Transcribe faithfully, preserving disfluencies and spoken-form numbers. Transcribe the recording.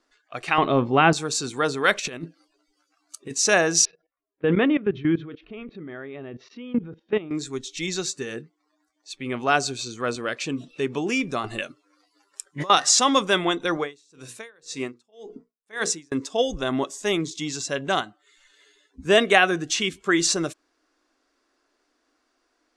account of Lazarus' resurrection, it says, "Then many of the Jews which came to Mary and had seen the things which Jesus did," speaking of Lazarus' resurrection, "they believed on him. But some of them went their ways to the Pharisee and told, Pharisees and told them what things Jesus had done. Then gathered the chief priests and the